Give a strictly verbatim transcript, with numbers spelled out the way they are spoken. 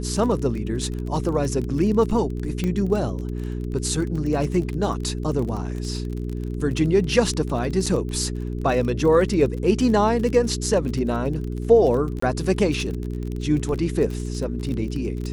Some of the leaders authorize a gleam of hope if you do well, but certainly I think not otherwise. Virginia justified his hopes by a majority of eighty-nine against seventy-nine for ratification, June twenty-fifth, seventeen eighty-eight.